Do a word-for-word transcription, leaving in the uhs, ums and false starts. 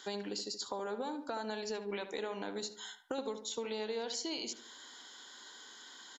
ინგლისის ცხოვრება, გაანალიზებულია პიროვნების როგორც სულიერი არსი,